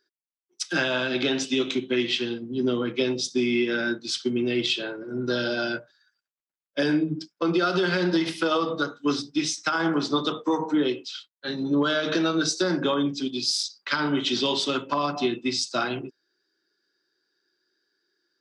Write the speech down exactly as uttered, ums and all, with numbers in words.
uh, against the occupation, you know, against the uh, discrimination. And uh, and on the other hand, they felt that was this time was not appropriate. And in a way, I can understand going to this Cannes, which is also a party at this time.